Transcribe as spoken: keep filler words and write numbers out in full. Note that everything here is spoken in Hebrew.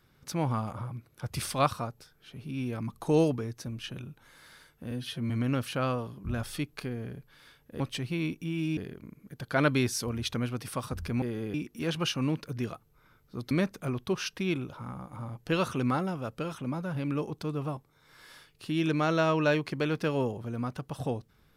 עצמו התפרחת, שהיא המקור בעצם של, שממנו אפשר להפיק, עוד שהיא, היא, את הקנאביס או להשתמש בתפרחת כמו, יש בה שונות אדירה. זאת אומרת, על אותו שתיל, הפרח למעלה והפרח למטה הם לא אותו דבר. כי למעלה אולי הוא קיבל יותר אור ולמטה פחות.